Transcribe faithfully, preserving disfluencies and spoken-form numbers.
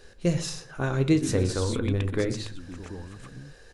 Yes, I, I did say so, admitted Grace.